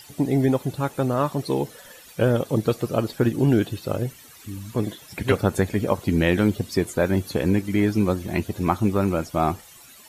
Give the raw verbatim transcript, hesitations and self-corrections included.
irgendwie noch einen Tag danach und so äh, und dass das alles völlig unnötig sei. Mhm. Und es gibt ja doch tatsächlich auch die Meldung, ich habe sie jetzt leider nicht zu Ende gelesen, was ich eigentlich hätte machen sollen, weil es war